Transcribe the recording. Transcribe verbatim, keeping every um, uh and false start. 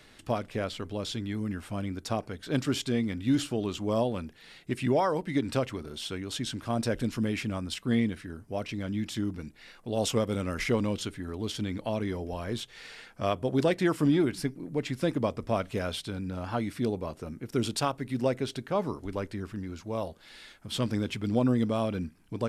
Podcasts are blessing you and you're finding the topics interesting and useful as well. And if you are, I hope you get in touch with us. So you'll see some contact information on the screen if you're watching on YouTube, and we'll also have it in our show notes if you're listening audio-wise. Uh, but we'd like to hear from you, think what you think about the podcast and uh, how you feel about them. If there's a topic you'd like us to cover, we'd like to hear from you as well, of something that you've been wondering about and would like